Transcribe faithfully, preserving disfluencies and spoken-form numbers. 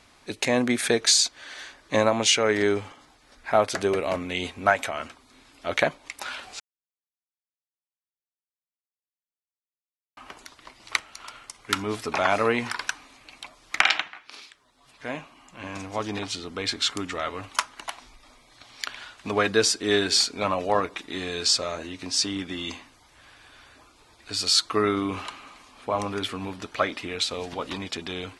it can be fixed, and I'm going to show you how to do it on the Nikon. Okay? Remove the battery. Okay? And what you need is a basic screwdriver. And the way this is going to work is uh, you can see the there's a screw. What I'm going to do is remove the plate here. So what you need to do